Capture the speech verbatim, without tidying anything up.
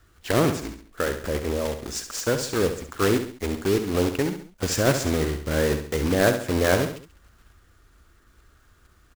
"Johnson," cried Paganel, "the successor of the great and good Lincoln, assassinated by a mad fanatic?"